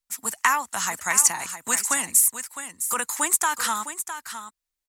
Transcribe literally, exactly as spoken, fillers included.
without the high price tag with Quince. With Quince. Go to quince dot com.